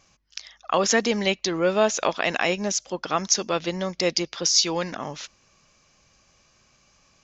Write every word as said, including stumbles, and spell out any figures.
Außerdem legte Rivers auch ein eigenes Programm zur Überwindung der Depressionen auf.